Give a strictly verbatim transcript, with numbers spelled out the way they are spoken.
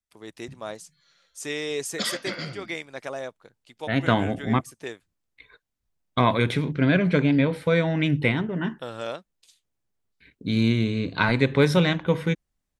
Aproveitei demais. Você teve que videogame naquela época? Que, qual É, foi o primeiro então, videogame uma, que você teve? ó, eu tive, o primeiro videogame meu foi um Nintendo, né? Aham. E aí depois eu lembro que eu fui